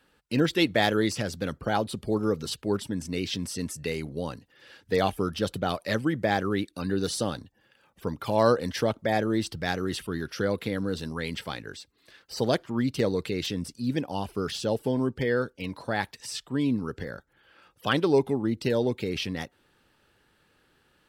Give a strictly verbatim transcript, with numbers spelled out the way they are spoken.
Interstate Batteries has been a proud supporter of the Sportsman's Nation since day one. They offer just about every battery under the sun, from car and truck batteries to batteries for your trail cameras and rangefinders. Select retail locations even offer cell phone repair and cracked screen repair. Find a local retail location at